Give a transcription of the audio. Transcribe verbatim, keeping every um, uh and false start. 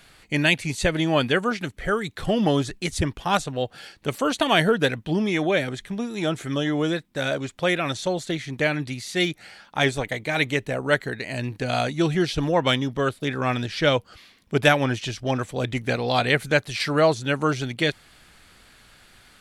in nineteen seventy-one, their version of Perry Como's It's Impossible. The first time I heard that, it blew me away. I was completely unfamiliar with it. Uh, it was played on a soul station down in D C. I was like, I got to get that record. And uh, you'll hear some more by New Birth later on in the show. But that one is just wonderful. I dig that a lot. After that, the Shirelles and their version of The Gift.